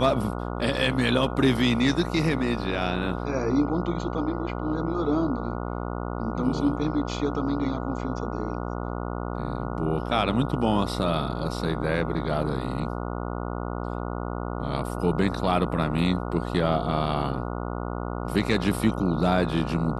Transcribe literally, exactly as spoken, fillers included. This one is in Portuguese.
é, é melhor prevenir do que remediar, né? É, e enquanto isso também o Spooner ia melhorando, né? Então boa. Isso me permitia também ganhar a confiança deles. É, boa. Cara, muito bom essa, essa ideia, obrigado aí, hein? Ah, ficou bem claro pra mim, porque a, a... ver que a dificuldade de mudar